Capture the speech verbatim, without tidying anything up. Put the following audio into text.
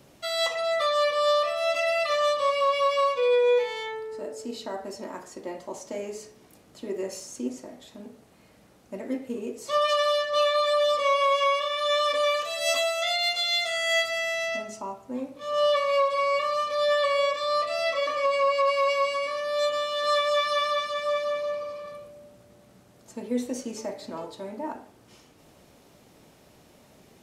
So that C sharp is an accidental, stays through this C section. Then it repeats. And softly. So here's the C section all joined up.